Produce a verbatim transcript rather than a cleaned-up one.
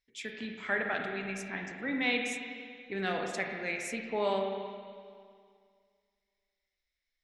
tricky part about doing these kinds of remakes, even though it was technically a sequel.